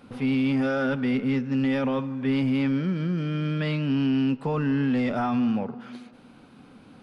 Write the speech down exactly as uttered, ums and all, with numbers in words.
فيها بإذن ربهم من كل أمر